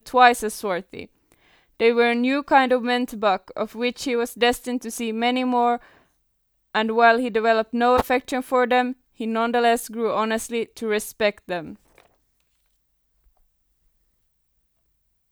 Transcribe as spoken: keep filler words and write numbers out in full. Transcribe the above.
twice as swarthy. They were a new kind of mentebuck, of which he was destined to see many more, and while he developed no affection for them, he nonetheless grew honestly to respect them.